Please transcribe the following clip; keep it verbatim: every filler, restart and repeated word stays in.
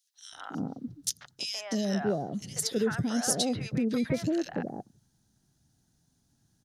Um, and, and uh, yeah, it is time for us to be prepared for that.